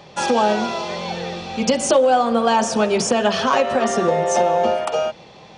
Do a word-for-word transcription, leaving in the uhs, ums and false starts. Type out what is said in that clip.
Last one. You did so well on the last one. You set a high precedent, so...